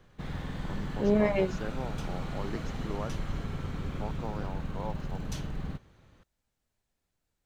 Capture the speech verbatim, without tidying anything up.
Franchement, Ouais. forcément, on, on l'exploite encore et encore sans